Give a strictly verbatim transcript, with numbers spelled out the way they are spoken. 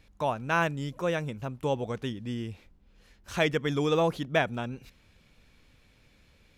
ก่อนหน้านี้ก็ยังเห็นทำตัวปกติดีใครจะไปรู้แล้วว่าคิดแบบนั้น